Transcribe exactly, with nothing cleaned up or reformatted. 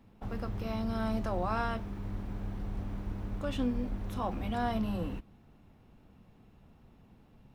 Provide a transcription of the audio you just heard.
ไปกับแกไงแต่ว่าก็ฉันสอบไม่ได้นี่